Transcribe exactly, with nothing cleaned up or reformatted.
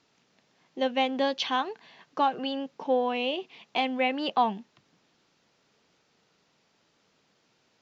Lavender Chang Godwin Koay and Remy Ong